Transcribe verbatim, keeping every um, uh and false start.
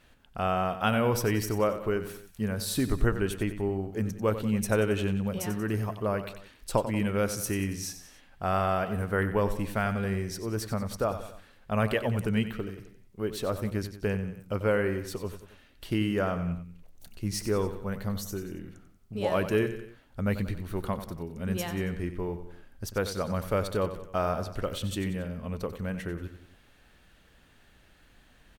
Uh, and I also used to work with, you know, super privileged people in working in television, went yeah. to really like top universities, uh, you know, very wealthy families, all this kind of stuff. And I get on with them equally, which I think has been a very sort of key um, key skill when it comes to yeah. what I do and making people feel comfortable and interviewing yeah. people, especially like my first job uh, as a production junior on a documentary.